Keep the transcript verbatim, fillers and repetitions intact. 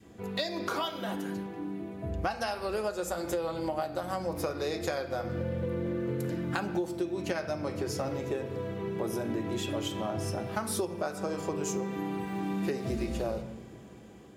امکان نداره. من درباره قاجارستان تهران مقدم هم مطالعه کردم، هم گفتگو کردم با کسانی که با زندگیش آشنا هستن، هم صحبت‌های خودش رو پیگیری کرد.